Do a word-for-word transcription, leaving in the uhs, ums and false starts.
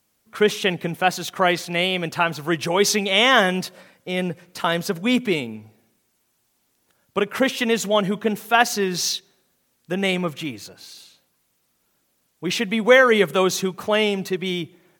Christian confesses Christ's name in times of rejoicing and in times of weeping. But a Christian is one who confesses the name of Jesus. We should be wary of those who claim to be